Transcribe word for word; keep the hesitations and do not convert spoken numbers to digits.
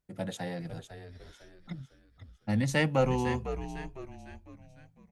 daripada saya gitu. Nah ini saya baru